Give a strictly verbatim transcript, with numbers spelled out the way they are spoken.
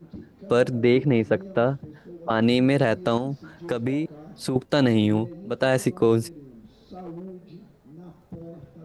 पर देख नहीं सकता, पानी में रहता हूँ, कभी सूखता नहीं हूँ। बता ऐसी कौन सी।